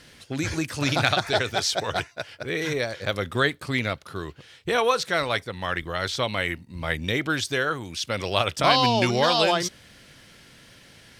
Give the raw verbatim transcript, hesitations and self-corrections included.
completely clean out there this morning. They have a great cleanup crew. Yeah, it was kind of like the Mardi Gras. I saw my, my neighbors there who spent a lot of time oh, in New no, Orleans. I'm-